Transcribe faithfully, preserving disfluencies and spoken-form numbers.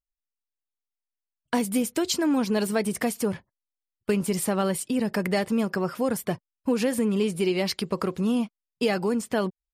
«А здесь точно можно разводить костер?» — поинтересовалась Ира, когда от мелкого хвороста уже занялись деревяшки покрупнее, и огонь стал